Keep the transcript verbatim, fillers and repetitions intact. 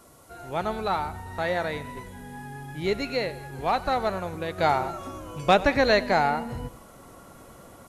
వనంలా తయారైంది. ఎదిగే వాతావరణం లేక, బతకలేక